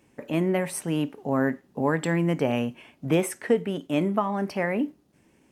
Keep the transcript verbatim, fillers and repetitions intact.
in their sleep or, or during the day. This could be involuntary.